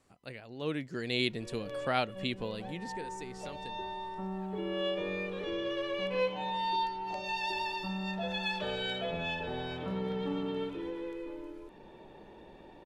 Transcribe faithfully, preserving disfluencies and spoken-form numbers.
like a loaded grenade into a crowd of people. Like, you just gotta say something.